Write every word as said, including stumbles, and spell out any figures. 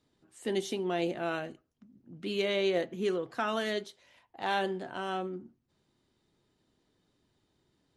finishing my uh, B A at Hilo College. And um,